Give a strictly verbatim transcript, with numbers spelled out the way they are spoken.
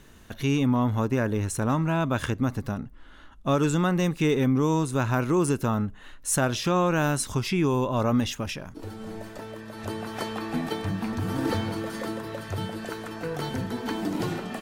بقی امام هادی علیه السلام را به خدمتتان. آرزومندیم که امروز و هر روزتان سرشار از خوشی و آرامش باشه.